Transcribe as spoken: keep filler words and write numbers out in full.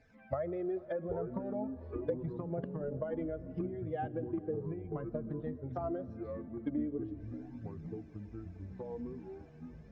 My name is Edwin Mkoto. Thank you so much for inviting us here, the Advent Defense League, myself and Jason Thomas, to be able to... Myself and Jason Thomas.